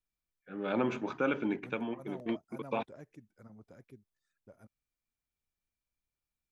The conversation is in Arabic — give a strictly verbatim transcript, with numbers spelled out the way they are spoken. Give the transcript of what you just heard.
يعني انا مش مختلف ان الكتاب وانا ممكن يكون وانا كله وانا صح. متاكد انا متاكد. لا،